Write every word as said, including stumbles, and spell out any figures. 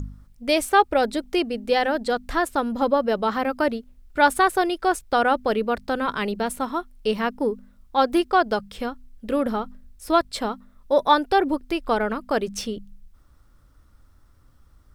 ଦେଶ ପ୍ରଯୁକ୍ତିବିଦ୍ୟାର ଯଥାସମ୍ଭବ ବ୍ୟବହାର କରି ପ୍ରଶାସନିକ ସ୍ତର ପରିବର୍ତ୍ତନ ଆଣିବା ସହ ଏହାକୁ ଅଧିକ ଦକ୍ଷ, ଦୃଢ଼, ସ୍ୱଚ୍ଛ ଓ ଅନ୍ତର୍ଭୁକ୍ତୀକରଣ କରିଛି ।